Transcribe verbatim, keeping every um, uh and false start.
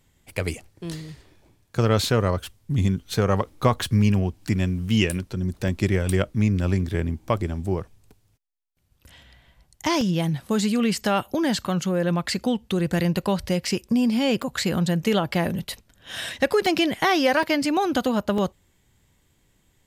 ehkä vie. Mm. Katsotaan seuraavaksi, mihin seuraava kaksiminuuttinen vie. Nyt on nimittäin kirjailija Minna Lindgrenin Pakinan vuoro. Äijän voisi julistaa Unescon suojelemaksi kulttuuriperintökohteeksi, niin heikoksi on sen tila käynyt. Ja kuitenkin äijä rakensi monta tuhatta vuotta